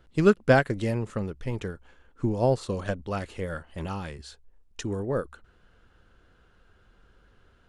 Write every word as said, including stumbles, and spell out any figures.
He looked back again from the painter, who also had black hair and eyes, to her work.